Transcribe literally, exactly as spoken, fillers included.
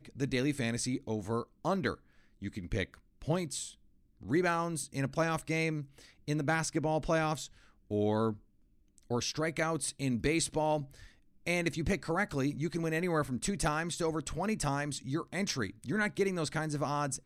the daily fantasy over under. You can pick points, rebounds in a playoff game in the basketball playoffs, or or strikeouts in baseball. And if you pick correctly, you can win anywhere from two times to over twenty times your entry. You're not getting those kinds of odds